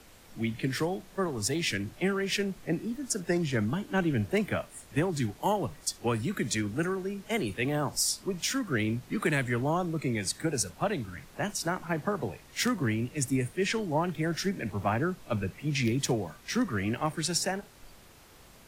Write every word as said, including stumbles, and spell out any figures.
Weed control, fertilization, aeration, and even some things you might not even think of. They'll do all of it, while you could do literally anything else. With TruGreen, you can have your lawn looking as good as a putting green. That's not hyperbole. TruGreen is the official lawn care treatment provider of the P G A Tour. TruGreen offers a san-